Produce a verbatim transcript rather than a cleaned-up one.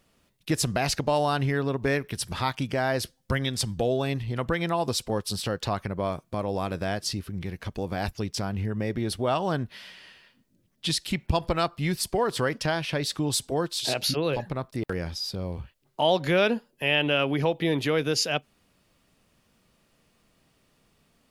get some basketball on here a little bit, get some hockey guys, bring in some bowling, you know, bring in all the sports and start talking about, about a lot of that. See if we can get a couple of athletes on here maybe as well. And just keep pumping up youth sports, right, Tash? High school sports. Just absolutely. Keep pumping up the area. So all good. And uh, we hope you enjoy this episode.